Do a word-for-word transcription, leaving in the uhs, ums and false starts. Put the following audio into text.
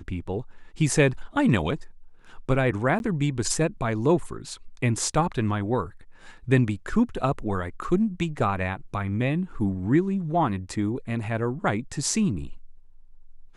people. He said, "I know it, but I'd rather be beset by loafers and stopped in my work than be cooped up where I couldn't be got at by men who really wanted to and had a right to see me."